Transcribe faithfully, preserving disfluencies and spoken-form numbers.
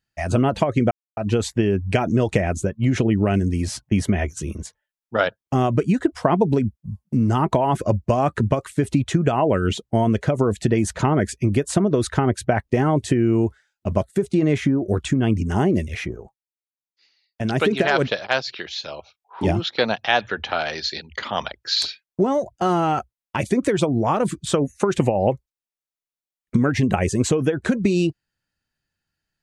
ads. I'm not talking about just the Got Milk ads that usually run in these these magazines. Right. Uh, but you could probably knock off a buck, buck fifty, two dollars on the cover of today's comics and get some of those comics back down to a buck fifty an issue or two ninety-nine an issue. And I but think you that have would, to ask yourself, who's yeah. going to advertise in comics? Well, uh, I think there's a lot of, so first of all, merchandising. So there could be